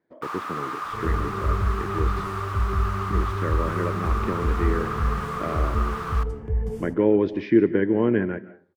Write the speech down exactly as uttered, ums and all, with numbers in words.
But this one was extremely tough. It just, it was terrible. I ended up not killing the deer. Uh, my goal was to shoot a big one, and I